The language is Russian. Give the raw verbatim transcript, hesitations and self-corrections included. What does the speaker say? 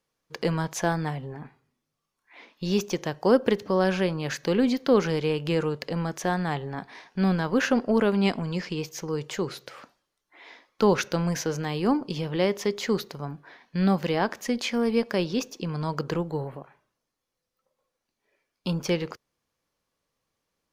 эмоционально. Есть и такое предположение, что люди тоже реагируют эмоционально, но на высшем уровне у них есть слой чувств. То, что мы сознаем, является чувством, но в реакции человека есть и много другого. Интеллект